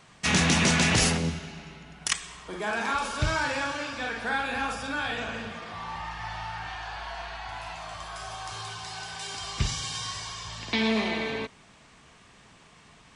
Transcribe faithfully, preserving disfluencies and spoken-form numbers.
We got a house tonight, haven't we? Got a crowded house tonight, haven't we?